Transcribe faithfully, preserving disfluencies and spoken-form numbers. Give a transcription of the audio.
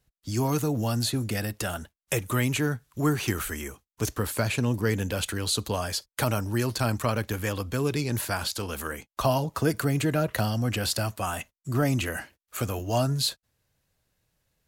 you're the ones who get it done. At Grainger, we're here for you. With professional-grade industrial supplies, count on real-time product availability and fast delivery. Call, click Grainger dot com or just stop by. Grainger, for the ones